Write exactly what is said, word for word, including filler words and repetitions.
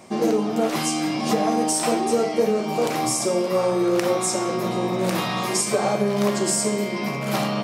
Little notes, can't expect a bitter voice. Don't know your time looking in, describing what you're seeing.